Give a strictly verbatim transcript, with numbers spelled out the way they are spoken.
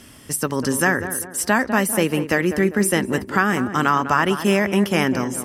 Desserts. Start by saving thirty-three percent with Prime on all body care and candles.